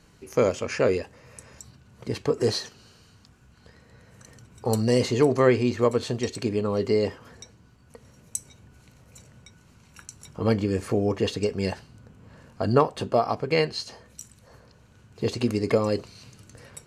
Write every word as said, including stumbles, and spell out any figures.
First, I'll show you. Just put this on there. This is all very Heath Robertson, just to give you an idea. I'm only doing four just to get me a, a knot to butt up against, just to give you the guide.